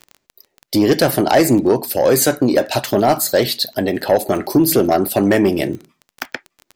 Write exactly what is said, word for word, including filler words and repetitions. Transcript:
Die Ritter von Eisenburg veräußerten ihr Patronatsrecht an den Kaufmann Kunzelmann von Memmingen.